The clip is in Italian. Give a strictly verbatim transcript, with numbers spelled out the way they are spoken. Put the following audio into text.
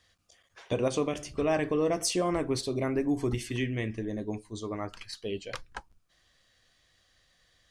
Per la sua particolare colorazione, questo grande gufo difficilmente viene confuso con altre specie.